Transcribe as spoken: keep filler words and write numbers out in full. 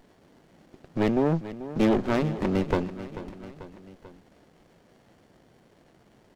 Venu, David Ryan, and Nathan.